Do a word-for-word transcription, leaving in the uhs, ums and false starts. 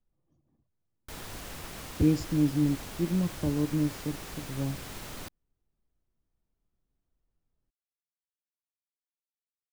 Песня из мультфильма «Холодное сердце два».